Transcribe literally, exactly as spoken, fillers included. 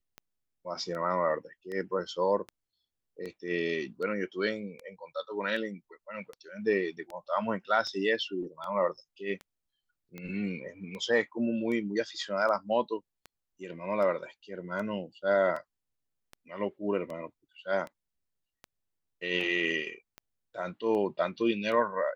O así, hermano, la verdad es que el profesor, este, bueno, yo estuve en, en contacto con él en, pues, bueno, en cuestiones de, de cuando estábamos en clase y eso, y hermano, la verdad es que, mm, es, no sé, es como muy, muy aficionado a las motos, y hermano, la verdad es que, hermano, o sea, una locura, hermano, porque, o sea, eh, tanto, tanto dinero